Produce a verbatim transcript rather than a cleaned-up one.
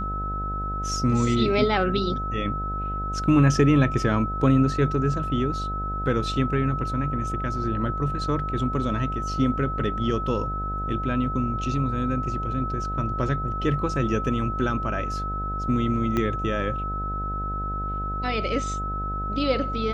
Es muy... Sí, me la vi. eh, es como una serie en la que se van poniendo ciertos desafíos, pero siempre hay una persona que en este caso se llama el profesor, que es un personaje que siempre previó todo. Él planeó con muchísimos años de anticipación, entonces cuando pasa cualquier cosa, él ya tenía un plan para eso. Es muy, muy divertida de ver. A ver, es divertida